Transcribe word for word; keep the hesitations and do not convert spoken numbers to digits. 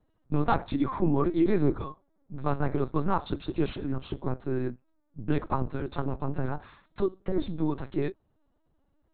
No tak, czyli humor i ryzyko. Dwa znaki rozpoznawcze. Przecież na przykład Black Panther, Czarna Pantera, to też było takie